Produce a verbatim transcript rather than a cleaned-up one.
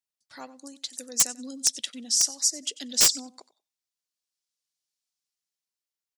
probably to the resemblance between a sausage and a snorkel.